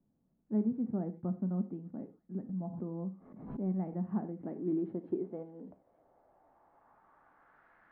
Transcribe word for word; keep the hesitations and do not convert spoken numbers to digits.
like this is for like personal things like like motto, then like the heart is like relationships and